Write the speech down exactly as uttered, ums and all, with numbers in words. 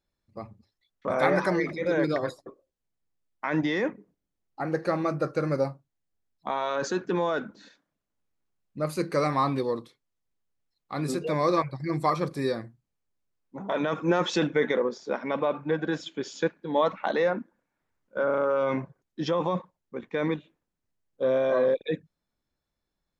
صح. انت فهي عندك كم حاجه ماده كده الترم ده كانت. اصلا؟ عندي ايه؟ عندك كم ماده الترم ده؟ آه ست مواد. نفس الكلام عندي برضه. عندي ست بالظبط. مواد همتحنهم في عشر ايام. نف- نفس الفكره، بس احنا بقى بندرس في الست مواد حاليا. آه جافا بالكامل. اه. آه